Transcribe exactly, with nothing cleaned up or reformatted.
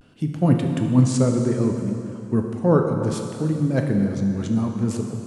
He pointed to one side of the opening, where part of the supporting mechanism was now visible.